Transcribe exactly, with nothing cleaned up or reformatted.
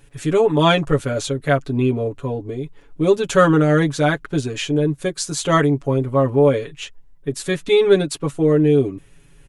"If you don't mind, Professor," Captain Nemo told me, "we'll determine our exact position and fix the starting point of our voyage. It's fifteen minutes before noon."